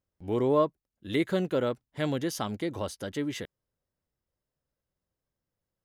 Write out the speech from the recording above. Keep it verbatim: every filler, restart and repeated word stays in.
बरोवप, लेखन करप हे म्हजे सामके घोस्ताचे विशय.